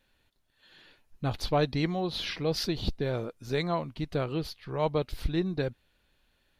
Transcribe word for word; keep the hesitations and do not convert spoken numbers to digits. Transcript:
Nach zwei Demos schloss sich der Sänger und Gitarrist Robert Flynn der